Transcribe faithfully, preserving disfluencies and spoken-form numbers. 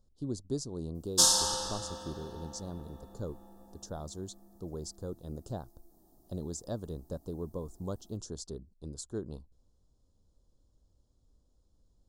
He was busily engaged with the prosecutor in examining the coat, the trousers, the waistcoat, and the cap, and it was evident that they were both much interested in the scrutiny.